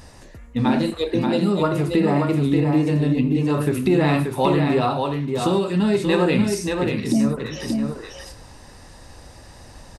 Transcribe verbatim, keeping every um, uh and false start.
Imagine getting like one fifty rank in U M Ds and then ending up fifty rank all India, all India. So you know it never ends. It never ends. It never ends.